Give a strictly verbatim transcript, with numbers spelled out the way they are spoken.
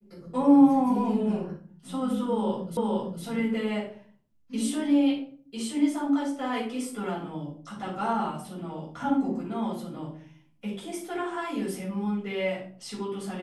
うん、うんそうそう、そう、それで、一緒に、一緒に参加したエキストラの方が、その韓国のそのエキストラ俳優専門で仕事され